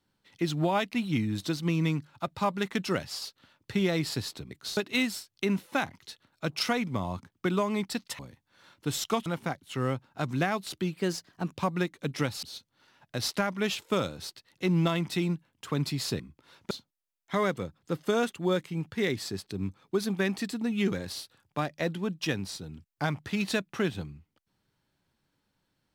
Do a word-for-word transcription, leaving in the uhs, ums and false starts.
is widely used as meaning a public address P A system, but is, in fact, a trademark belonging to Tecway, the Scottish manufacturer of loudspeakers and public addresses, established first in nineteen twenty-six. However, the first working P A system was invented in the U S by Edward Jensen and Peter Pridham.